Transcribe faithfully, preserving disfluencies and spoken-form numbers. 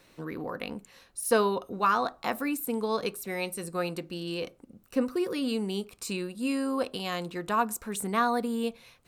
rewarding. So while every single experience is going to be completely unique to you and your dog's personality,